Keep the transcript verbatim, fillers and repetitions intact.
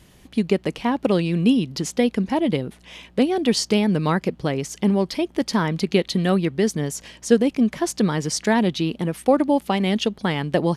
You get the capital you need to stay competitive. They understand the marketplace and will take the time to get to know your business so they can customize a strategy and affordable financial plan that will